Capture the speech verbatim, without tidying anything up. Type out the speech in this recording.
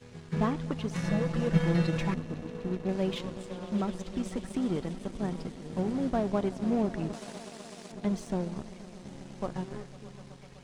That which is so beautiful and attractive through relations must be succeeded and supplanted only by what is more beautiful, and so on, forever.